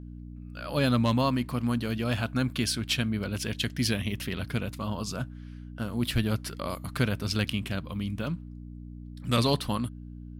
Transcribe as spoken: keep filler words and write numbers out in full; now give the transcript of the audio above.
olyan a mama, amikor mondja, hogy jaj, hát nem készült semmivel, ezért csak tizenhét féle köret van hozzá. Úgyhogy ott a köret az leginkább a minden. De az otthon